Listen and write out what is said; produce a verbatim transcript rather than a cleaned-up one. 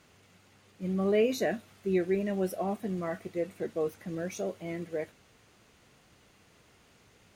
In Malaysia, the arena was often marketed for both commercial and recreation.